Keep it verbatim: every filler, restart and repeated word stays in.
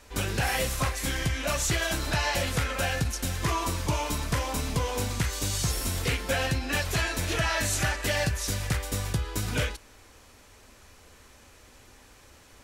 Mijn lijf vat vuur als je mij verwendt. Boem, boem, boem, boem. Ik ben net een kruisraket.